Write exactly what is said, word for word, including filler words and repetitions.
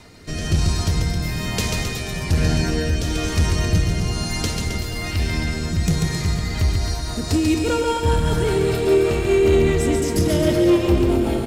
The people of the